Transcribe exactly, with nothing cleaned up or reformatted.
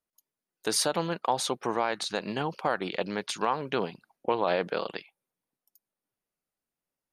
The settlement also provides that no party admits wrongdoing or liability.